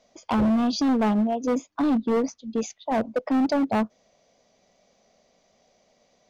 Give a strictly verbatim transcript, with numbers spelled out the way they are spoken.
These animation languages are used to describe the content of